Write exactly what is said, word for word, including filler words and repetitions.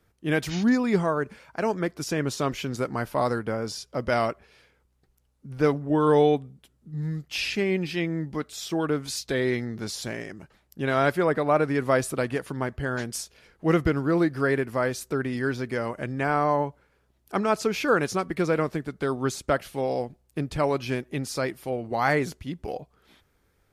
You know, it's really hard. I don't make the same assumptions that my father does about the world changing but sort of staying the same. You know, I feel like a lot of the advice that I get from my parents would have been really great advice thirty years ago. And now I'm not so sure. And it's not because I don't think that they're respectful, intelligent, insightful, wise people.